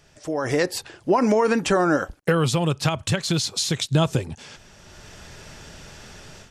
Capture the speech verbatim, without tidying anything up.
Four hits, one more than Turner. Arizona topped Texas six nothing.